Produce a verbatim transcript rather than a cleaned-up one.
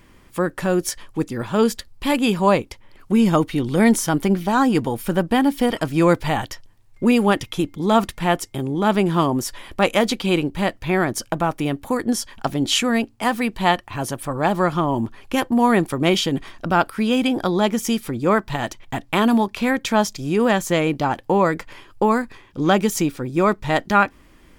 Fur Coats with your host, Peggy Hoyt. We hope you learned something valuable for the benefit of your pet. We want to keep loved pets in loving homes by educating pet parents about the importance of ensuring every pet has a forever home. Get more information about creating a legacy for your pet at animal care trust u s a dot org or legacy for your pet dot com.